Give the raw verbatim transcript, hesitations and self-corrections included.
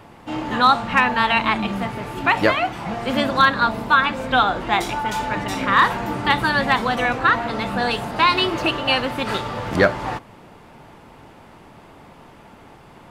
North Parramatta at Excess Espresso. Yep. This is one of five stores that Excess Espresso has. First one was at Wetherill Park, and they're slowly expanding, taking over Sydney. Yep.